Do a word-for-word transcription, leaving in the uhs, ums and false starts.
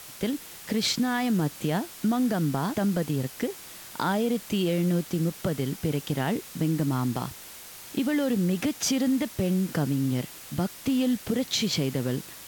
கிருஷ்ணாய மத்யா மங்கம்பா தம்பதியருக்கு ஆயிரத்தி எழுநூற்றி முப்பதில் பிறக்கிறாள் வெங்கமாம்பா. இவள் ஒரு மிகச்சிறந்த பெண் கவிஞர், பக்தியில் புரட்சி செய்தவள்,